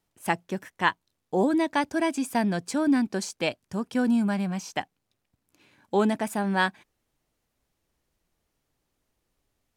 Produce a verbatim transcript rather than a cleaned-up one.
作曲家大中虎次さんの長男として東京に生まれました。大中さんは